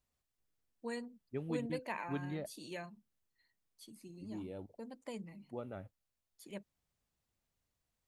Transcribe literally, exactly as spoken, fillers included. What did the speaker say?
quên Giống Win quên với, với cả Win với chị à, chị gì ấy chị nhỉ, gì à, quên mất tên này, quên rồi. Chị đẹp.